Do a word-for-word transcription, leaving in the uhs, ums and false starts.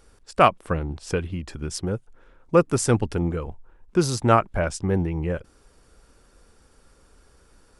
"Stop, friend," said he to the smith. "Let the simpleton go. This is not past mending yet."